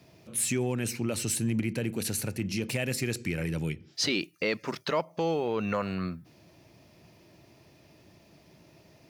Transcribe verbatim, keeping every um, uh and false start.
sulla sostenibilità di questa strategia? Che aria si respira lì da voi? Sì, e purtroppo non